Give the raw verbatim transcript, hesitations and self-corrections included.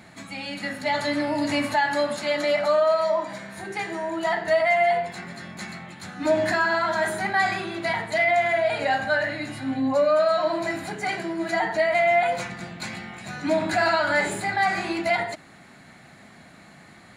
De faire de nous des femmes objets, mais oh, foutez-nous la paix. Mon corps, c'est ma liberté, après tout haut, mais foutez-nous la paix. Mon corps, c'est ma liberté.